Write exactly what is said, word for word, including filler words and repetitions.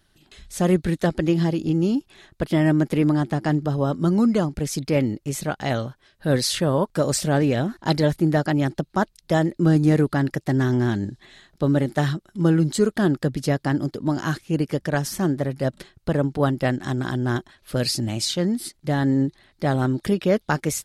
Sari berita penting hari ini, Perdana Menteri mengatakan bahwa mengundang Presiden Israel Herzog ke Australia adalah tindakan yang tepat dan menyerukan ketenangan. Pemerintah meluncurkan kebijakan untuk mengakhiri kekerasan terhadap perempuan dan anak-anak First Nations. Dan dalam kriket, Pakistan